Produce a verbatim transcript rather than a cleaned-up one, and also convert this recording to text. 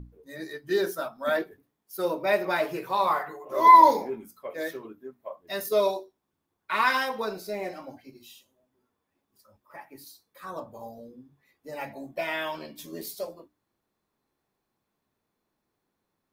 and it, it did something, right? So imagine if I hit hard. Oh, goodness, okay? And so I wasn't saying I'm gonna hit his shoulder. It's gonna crack his collarbone. Then I go down into his shoulder.